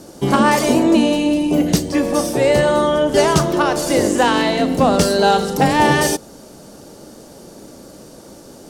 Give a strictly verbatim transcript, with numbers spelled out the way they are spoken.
Hiding need to fulfill their heart's desire for love's past.